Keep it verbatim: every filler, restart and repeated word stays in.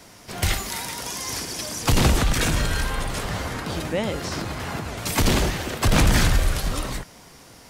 Que best.